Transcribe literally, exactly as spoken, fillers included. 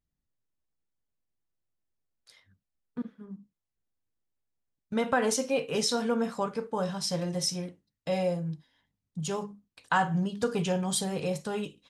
Ujú. Me parece que eso es lo mejor que puedes hacer, el decir, em, yo admito que yo no sé de esto